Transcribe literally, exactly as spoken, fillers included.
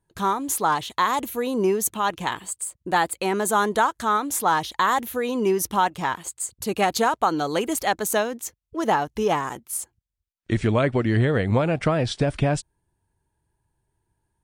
com slash ad free news podcasts. That's amazon.com slash ad free news podcasts to catch up on the latest episodes without the ads. If you like what you're hearing, why not try a StephCast?